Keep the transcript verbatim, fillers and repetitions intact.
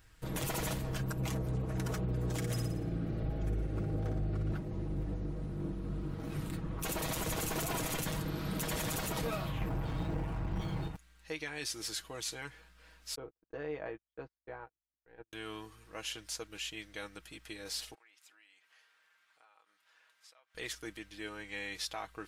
Hey guys, this is Corsair. So today I just got a brand new Russian submachine gun, the P P S forty-three. Um, so I'll basically be doing a stock review